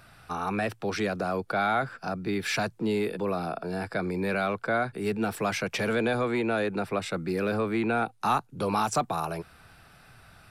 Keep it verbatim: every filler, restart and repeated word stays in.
Máme v požiadavkách, aby v šatni bola nejaká minerálka, jedna fľaša červeného vína, jedna fľaša bieleho vína a domáca pálenka.